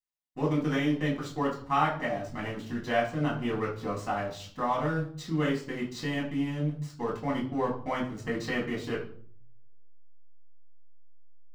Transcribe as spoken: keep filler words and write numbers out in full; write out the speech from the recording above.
Welcome to the Anything for Sports podcast. My name is Drew Jackson. I'm here with Josiah Straughter, two A state champion, scored twenty-four points in the state championship